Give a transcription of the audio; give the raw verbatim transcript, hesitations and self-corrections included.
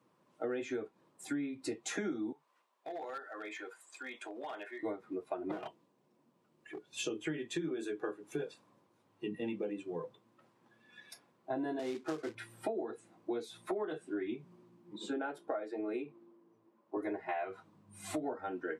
a ratio of three to two, or a ratio of three to one if you're going from the fundamental. So three to two is a perfect fifth in anybody's world. And then a perfect fourth was four to three, so not surprisingly, we're going to have four hundred.